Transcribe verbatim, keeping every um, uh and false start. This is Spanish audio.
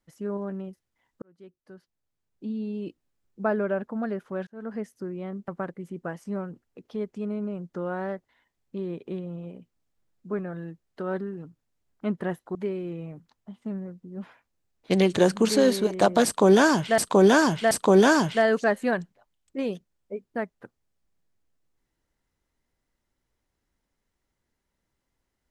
acciones, proyectos y valorar como el esfuerzo de los estudiantes, la participación que tienen en toda, eh, eh, bueno, el- todo el, el transcurso de, ay, se me olvidó, En el transcurso de su etapa de escolar, la, escolar, la, escolar. la educación. Sí, exacto.